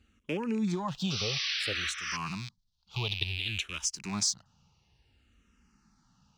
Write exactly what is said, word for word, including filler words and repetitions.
or New York either, said Mister Barnum, who had been an interested listener.